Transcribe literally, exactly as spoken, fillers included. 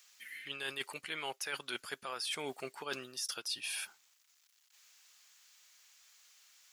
Une année complémentaire de préparation au concours administratif.